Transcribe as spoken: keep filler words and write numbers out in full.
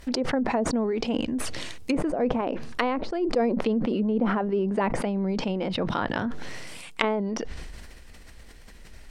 different personal routines. This is okay. I actually don't think that you need to have the exact same routine as your partner. And